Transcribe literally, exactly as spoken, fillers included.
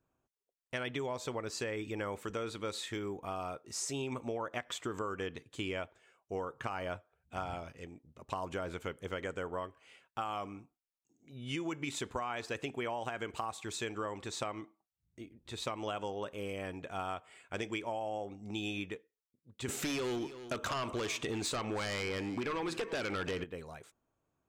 And I do also want to say, you know, for those of us who uh, seem more extroverted, Kia or Kaya, uh, and apologize if I, if I get that wrong, um, you would be surprised. I think we all have imposter syndrome to some to some level, and uh, I think we all need to feel accomplished in some way, and we don't always get that in our day-to-day life.